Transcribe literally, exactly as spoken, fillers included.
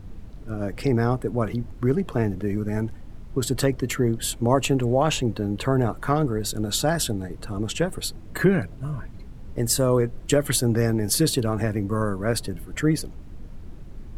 uh, it came out that what he really planned to do then was to take the troops, march into Washington, turn out Congress, and assassinate Thomas Jefferson. Good night. And so it, Jefferson then insisted on having Burr arrested for treason.